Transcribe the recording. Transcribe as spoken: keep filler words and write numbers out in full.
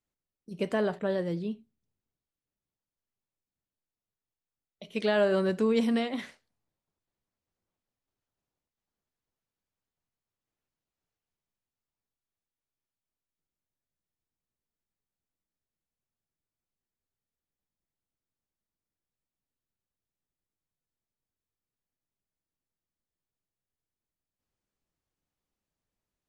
¿Y qué tal las playas de allí? Es que claro, de donde tú vienes,